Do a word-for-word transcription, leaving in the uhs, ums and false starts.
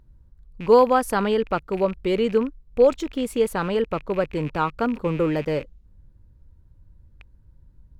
கோவா சமையல் பக்குவம் பெரிதும் போர்ச்சுகீசிய சமையல் பக்குவத்தின் தாக்கம் கொண்டுள்ளது.